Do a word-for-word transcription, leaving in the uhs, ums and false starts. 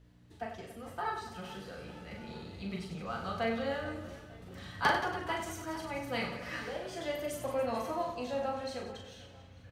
Tak jest, no staram się troszczyć o innych i, i być miła, no także... Ale to pytajcie, słuchajcie moich znajomych. Wydaje mi się, że jesteś spokojną osobą i że dobrze się uczysz.